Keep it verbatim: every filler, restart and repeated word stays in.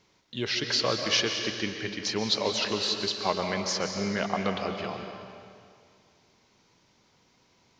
Ihr Schicksal beschäftigt den Petitionsausschuss des Parlaments seit nunmehr anderthalb Jahren.